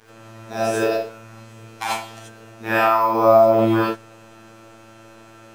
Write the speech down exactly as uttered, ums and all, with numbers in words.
That's it. Now, um...